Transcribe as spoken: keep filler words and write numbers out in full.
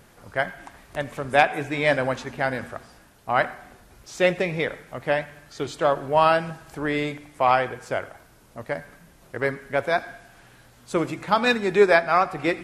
Okay? And from that is the end I want you to count in from. All right? Same thing here. Okay? So start one, three, five, et cetera. Okay? Everybody got that? So if you come in and you do that, and I don't have to get